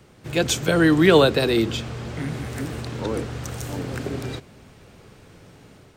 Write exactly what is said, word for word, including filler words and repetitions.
It gets very real at that age.